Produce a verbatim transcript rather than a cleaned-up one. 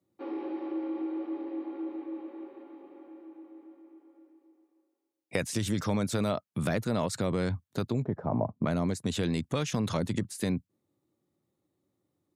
Herzlich willkommen zu einer weiteren Ausgabe der Dunkelkammer. Mein Name ist Michael Nickbosch und heute gibt es den